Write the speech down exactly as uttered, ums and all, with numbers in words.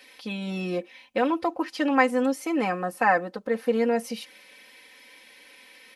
que eu não tô curtindo mais ir no cinema, sabe, eu tô preferindo assistir